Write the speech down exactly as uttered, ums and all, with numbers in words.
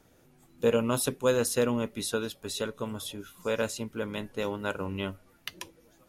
Pero no se puede hacer un episodio especial como si fuera simplemente una reunión.